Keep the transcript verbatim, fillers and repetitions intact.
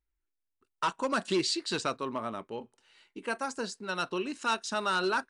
ακόμα και οι Sixers θα τόλμαγα να πω, η κατάσταση στην Ανατολή θα ξανααλλάξει